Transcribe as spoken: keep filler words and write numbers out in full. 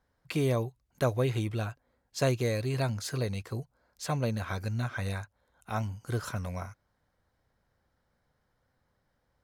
के.आव दावबायहैब्ला जायगायारि रां सोलायनायखौ सामलायनो हागोन ना हाया आं रोखा नङा।